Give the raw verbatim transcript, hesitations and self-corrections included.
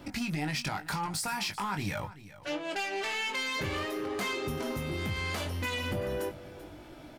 ipvanish.com slash audio.